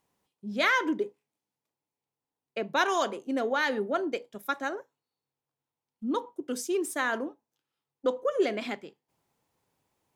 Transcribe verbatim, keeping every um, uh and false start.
yaadude e barooɗe ina waawi wonde to fatal nokku to Siin Saalum ɗo kulle nehete.